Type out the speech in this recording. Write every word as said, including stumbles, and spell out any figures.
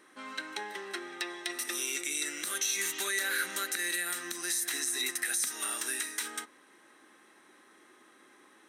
Дні і ночі в боях матерям листи зрідка слали.